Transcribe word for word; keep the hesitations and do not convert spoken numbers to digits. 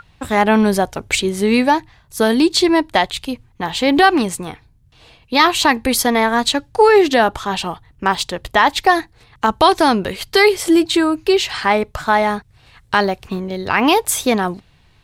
Radonu za to přizýva, so ličíme ptačky našej domizně. Ja však bych se najradšo kúždeho prašal, máš ty ptačka? A potom bych ty sličil, kiž haj praja. Ale kniny langec je na